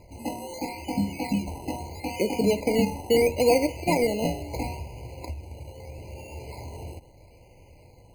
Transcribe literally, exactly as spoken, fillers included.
Eu queria conhecer... Eu gosto de praia, né?